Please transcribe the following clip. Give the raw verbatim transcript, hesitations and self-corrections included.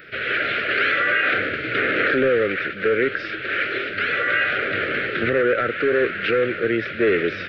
Clement Derricks, в роли Артура Джон Рис Дэвис.